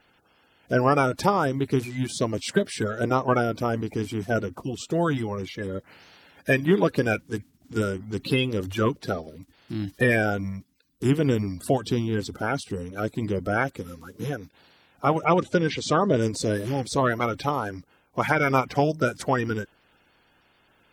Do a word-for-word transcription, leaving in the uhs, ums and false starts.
and run out of time because you use so much scripture, and not run out of time because you had a cool story you want to share. And you're looking at the, the, the king of joke telling. Mm. And even in fourteen years of pastoring, I can go back and I'm like, man, I, w- I would finish a sermon and say, oh, I'm sorry, I'm out of time. Well, had I not told that twenty minute